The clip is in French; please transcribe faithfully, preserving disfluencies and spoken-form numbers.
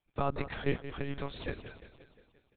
par décret présidentiel.